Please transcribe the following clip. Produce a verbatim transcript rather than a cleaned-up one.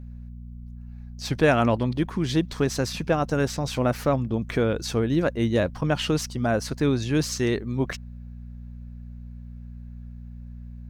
Super, alors donc du coup j'ai trouvé ça super intéressant sur la forme, donc euh, sur le livre, et il y a la première chose qui m'a sauté aux yeux, c'est mot-clé.